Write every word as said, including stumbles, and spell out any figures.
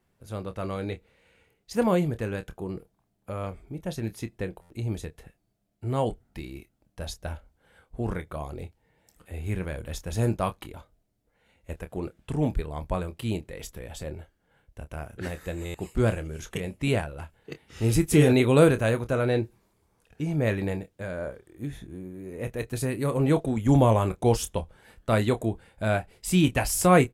Se on tota noin, niin sitä mä oon ihmetellyt, että kun, äh, mitä se nyt sitten, kun ihmiset nauttii tästä hurrikaani hirveydestä sen takia, että kun Trumpilla on paljon kiinteistöjä sen tätä näiden niinku pyörämyrskyjen tiellä, niin sitten siihen niinku löydetään joku tällainen ihmeellinen, että, että se on joku Jumalan kosto tai joku siitä sait